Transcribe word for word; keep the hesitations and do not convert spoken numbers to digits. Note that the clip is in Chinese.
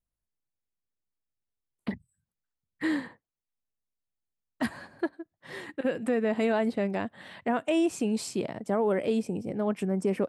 呃对对，很有安全感。然后 A 型血，假如我是 A 型血，那我只能接受